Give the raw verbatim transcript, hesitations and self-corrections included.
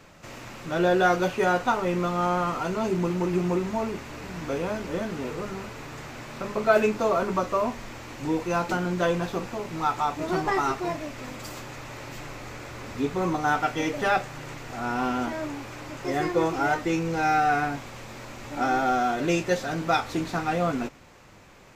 Nalalagas yata, may mga ano, himulmul-himulmul. Ba yan? Ayan, meron. Saan ba galing to? Ano ba to? Buhok yata ng dinosaur to. Mga kapit sa makako. Hindi po, mga kaketchup. Ah, yan po ang ating uh, uh, latest unboxing sa ngayon.